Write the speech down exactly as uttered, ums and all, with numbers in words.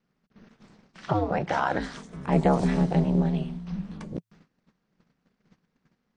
Oh my God, I don't have any money.